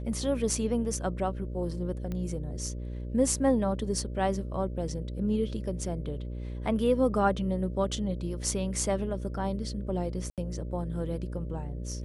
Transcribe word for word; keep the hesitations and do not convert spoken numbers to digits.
Instead of receiving this abrupt proposal with uneasiness, Miss Milner, to the surprise of all present, immediately consented, and gave her guardian an opportunity of saying several of the kindest and politest things upon her ready compliance.